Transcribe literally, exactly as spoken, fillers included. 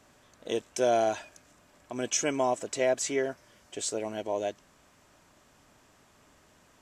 It. Uh, I'm going to trim off the tabs here just so I don't have all that